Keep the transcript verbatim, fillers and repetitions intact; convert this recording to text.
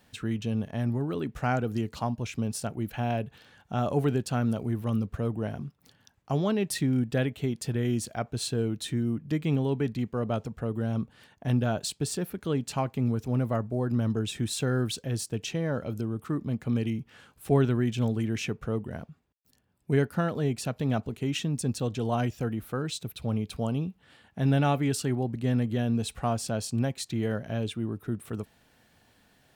this region, and we're really proud of the accomplishments that we've had uh, over the time that we've run the program. I wanted to dedicate today's episode to digging a little bit deeper about the program and uh, specifically talking with one of our board members who serves as the chair of the recruitment committee for the Regional Leadership Program. We are currently accepting applications until July thirty-first of twenty twenty, and then obviously we'll begin again this process next year as we recruit for the